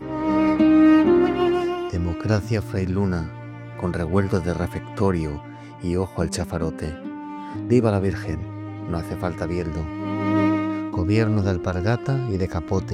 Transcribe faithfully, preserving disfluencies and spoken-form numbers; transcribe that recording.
Democracia frailuna, con recuerdo de refectorio y ojo al chafarote. Viva la Virgen, no hace falta bieldo. Gobierno de alpargata y de capote.